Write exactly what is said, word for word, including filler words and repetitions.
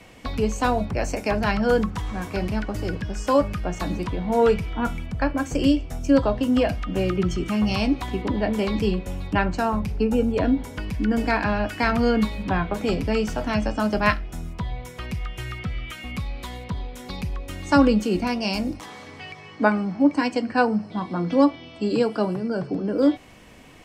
phía sau kẹo sẽ kéo dài hơn và kèm theo có thể có sốt và sản dịch tiểu hôi, hoặc các bác sĩ chưa có kinh nghiệm về đình chỉ thai nghén thì cũng dẫn đến thì làm cho cái viêm nhiễm nâng cao, uh, cao hơn và có thể gây sót thai sau cho bạn. Sau đình chỉ thai nghén bằng hút thai chân không hoặc bằng thuốc thì yêu cầu những người phụ nữ